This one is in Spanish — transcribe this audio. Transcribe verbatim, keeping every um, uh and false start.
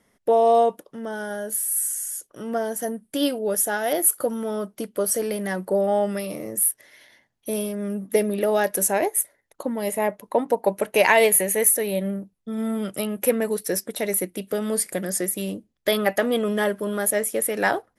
pop más, más antiguo, ¿sabes? Como tipo Selena Gómez, em, Demi Lovato, ¿sabes? Como esa época un poco, porque a veces estoy en, mm, en que me gusta escuchar ese tipo de música. No sé si tenga también un álbum más hacia ese lado.